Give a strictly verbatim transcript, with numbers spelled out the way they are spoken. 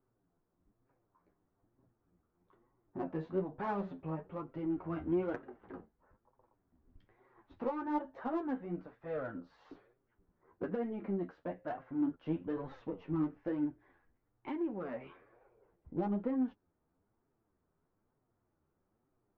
Got this little power supply plugged in quite near it. It's throwing out a ton of interference. But then you can expect that from a cheap little switch mode thing. Anyway, want to demonstrate?